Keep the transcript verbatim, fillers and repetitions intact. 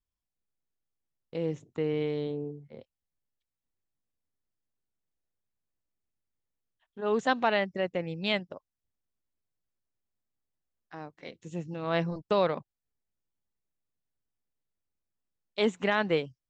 Este, lo usan para entretenimiento. Ah, ok, entonces no es un toro. Es grande.